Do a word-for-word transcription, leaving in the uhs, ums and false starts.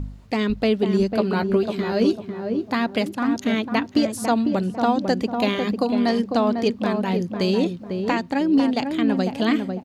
តាមពេលវេលាកំណត់រួចហើយតើព្រះសង្ឃអាចដាក់ពាក្យសុំបន្តទឹកដីការគង់នៅតទៀតបានដែរឬទេតើត្រូវមានលក្ខខណ្ឌអ្វីខ្លះ